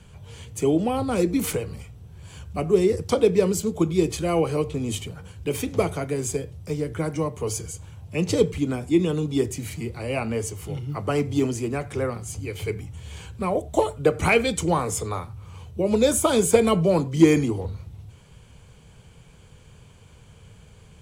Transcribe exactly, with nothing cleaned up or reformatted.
Te woman na e bi frame me. But do e to de bia me se ko di akira wo health ministry. The feedback again say a gradual process. Enche pi na ye nuanu bi atifie aye nurse for aban bi em se nya clearance ye fa bi. Now the private ones na wo mo ne sign say na bond bi ani ho.